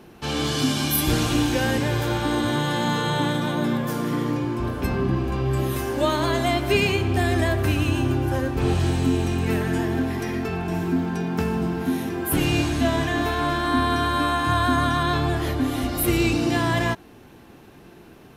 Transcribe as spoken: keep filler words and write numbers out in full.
Quale vita la vita mia, zingara, zingara.